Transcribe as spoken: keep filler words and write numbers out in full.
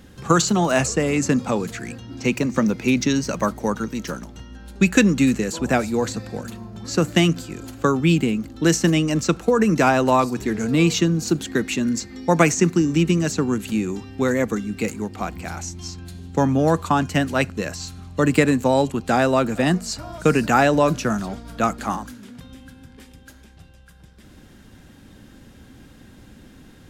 personal essays and poetry taken from the pages of our quarterly journal. We couldn't do this without your support, so thank you for reading, listening, and supporting Dialogue with your donations, subscriptions, or by simply leaving us a review wherever you get your podcasts. For more content like this, or to get involved with Dialogue events, go to dialogue journal dot com.